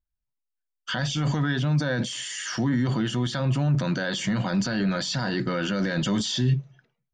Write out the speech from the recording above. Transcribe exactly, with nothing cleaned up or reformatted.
还是会被扔在厨余回收箱中，等待循环再用的下一个热链周期。